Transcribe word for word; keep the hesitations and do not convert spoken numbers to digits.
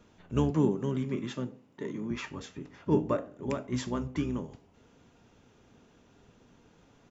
No bro, no limit this one that you wish was free. Oh but what is one thing know